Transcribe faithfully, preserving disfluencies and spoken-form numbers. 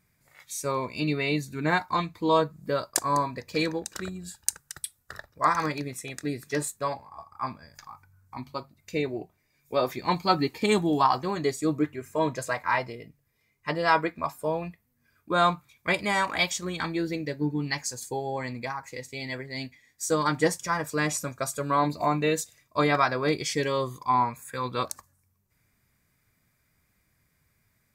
So anyways, do not unplug the um the cable, please. Why am I even saying please? Just don't um unplug the cable. Well, if you unplug the cable while doing this, you'll break your phone just like I did. How did I break my phone? Well, right now, actually, I'm using the Google Nexus four and the Galaxy S eight and everything. So I'm just trying to flash some custom ROMs on this. Oh yeah, by the way, it should have um filled up.